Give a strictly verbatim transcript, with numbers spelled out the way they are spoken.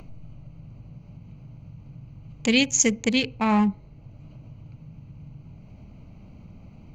тридцать три а